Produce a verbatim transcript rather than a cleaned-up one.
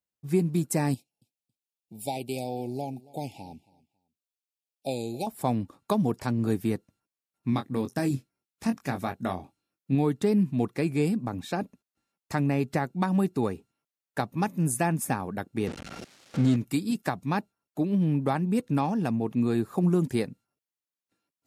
viên bi chai, vài đeo lon quai hàm. Ở góc phòng có một thằng người Việt, mặc đồ Tây, thắt cà vạt đỏ, ngồi trên một cái ghế bằng sắt. Thằng này trạc ba mươi tuổi, cặp mắt gian xảo đặc biệt. Nhìn kỹ cặp mắt cũng đoán biết nó là một người không lương thiện.